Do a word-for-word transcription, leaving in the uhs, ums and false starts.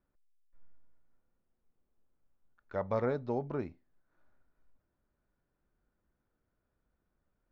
кабаре добрый